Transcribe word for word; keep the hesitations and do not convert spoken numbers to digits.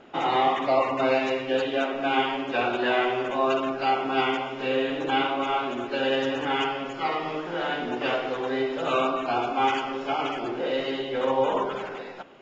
ก็ไม่จะยังนังจะยังอนกามังเตนาวันเตหังสังขันจะตุวิโตกามังสังเตโย